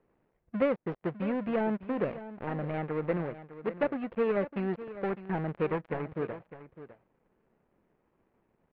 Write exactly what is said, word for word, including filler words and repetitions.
This is The View Beyond Pluto. I'm Amanda Rabinowitz with W K S U's sports commentator Jerry Pluto.